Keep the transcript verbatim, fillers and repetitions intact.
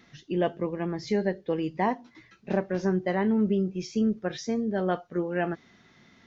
i la programació d'actualitat representaran un vint-i-cinc per cent de la programació.